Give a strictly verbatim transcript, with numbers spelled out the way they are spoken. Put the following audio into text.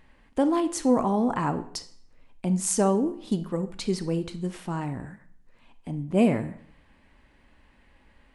The lights were all out, and so he groped his way to the fire, and there